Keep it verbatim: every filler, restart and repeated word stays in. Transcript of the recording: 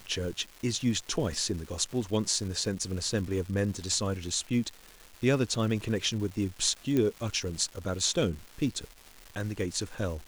church is used twice in the Gospels, once in the sense of an assembly of men to decide a dispute, the other time in connection with the obscure utterance about a stone, Peter, and the gates of hell.